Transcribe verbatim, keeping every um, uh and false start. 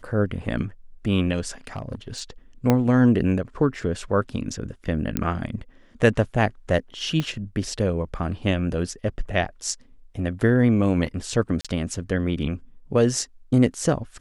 occur to him, being no psychologist, nor learned in the tortuous workings of the feminine mind, that the fact that she should bestow upon him those epithets in the very moment and circumstance of their meeting was, in itself,